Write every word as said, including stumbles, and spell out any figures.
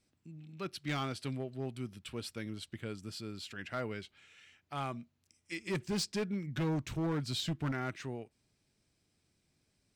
let's be honest, and we'll we'll do the twist thing just because this is Strange Highways. Um, if this didn't go towards a supernatural